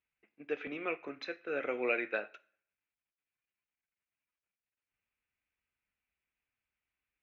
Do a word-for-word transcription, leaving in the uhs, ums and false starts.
Definim el concepte de regularitat.